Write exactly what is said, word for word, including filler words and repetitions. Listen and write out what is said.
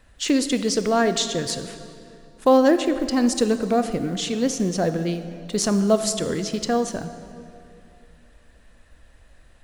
choose to disoblige Joseph. For although she pretends to look above him, she listens, I believe, to some love stories he tells her.